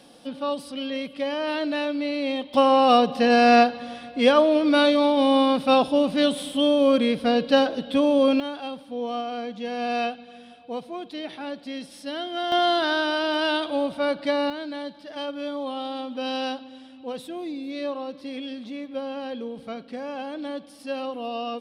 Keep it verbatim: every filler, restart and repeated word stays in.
الفصل كان ميقاتا يوم ينفخ في الصور فتأتون أفواجا وفتحت السماء فكانت أبوابا وسيرت الجبال فكانت سرابا